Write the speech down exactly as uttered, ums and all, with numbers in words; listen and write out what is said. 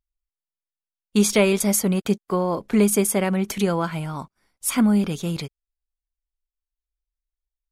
이스라엘 자손이 듣고 블레셋 사람을 두려워하여 사무엘에게 이르되